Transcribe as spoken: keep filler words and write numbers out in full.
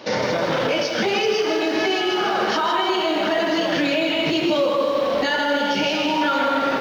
It's crazy when you think how many incredibly creative people not only came from